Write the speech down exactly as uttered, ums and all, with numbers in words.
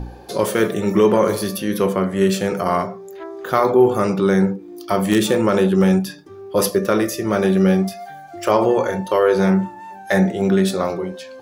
offered in Global Institute of Aviation are cargo handling, aviation management, hospitality management, travel and tourism, and English language.